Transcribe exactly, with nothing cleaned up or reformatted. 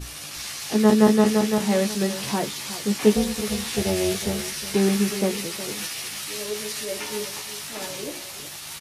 Another harassment charge was taken into consideration during his sentencing.